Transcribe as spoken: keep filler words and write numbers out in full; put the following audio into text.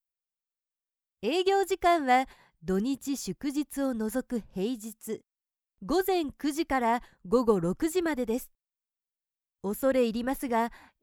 営業時間は土日祝日を除く平日、ごぜんくじからごごろくじまでです。恐れ入りますが、